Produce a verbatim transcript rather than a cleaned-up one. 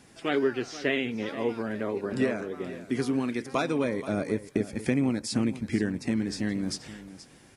That's why we're just saying it over and over and yeah, over again. Because we want to get to, by the way, uh, if, if, if anyone at Sony Computer Entertainment is hearing this,